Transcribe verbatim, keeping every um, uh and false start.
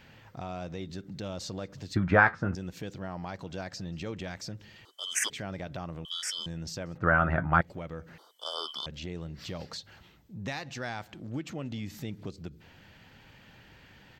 Uh, they uh, selected the two Jacksons in the fifth round, Michael Jackson and Joe Jackson. In the sixth round, they got Donovan. In the seventh round, they had Mike Weber, uh, Jalen Jelks. That draft, which one do you think was the